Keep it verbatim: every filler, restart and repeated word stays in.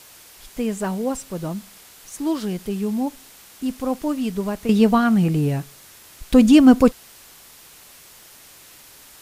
йти за Господом, служити Йому і проповідувати Євангеліє. Тоді ми